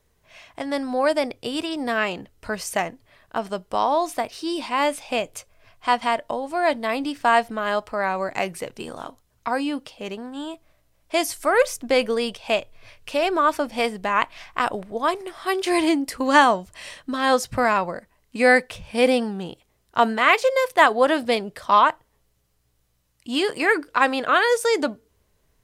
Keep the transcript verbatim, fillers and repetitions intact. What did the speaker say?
And then more than eighty-nine percent of the balls that he has hit have had over a ninety-five mile per hour exit velo. Are you kidding me? His first big league hit came off of his bat at one hundred twelve miles per hour. You're kidding me. Imagine if that would have been caught. You, you're, I mean, honestly, the